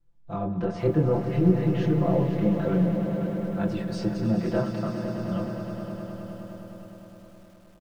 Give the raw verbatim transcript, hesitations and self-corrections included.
Ähm, das hätte noch viel, viel schlimmer ausgehen können, als ich bis jetzt immer gedacht habe, ne?